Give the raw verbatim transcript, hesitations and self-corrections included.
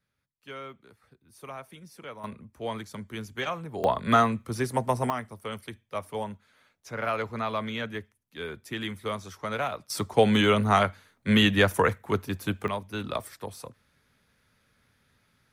Så det här finns ju redan på en liksom principiell nivå. Men precis som att massa marknadsföring flyttar från traditionella medier till influencers generellt, så kommer ju den här media for equity typen av dealar förstås att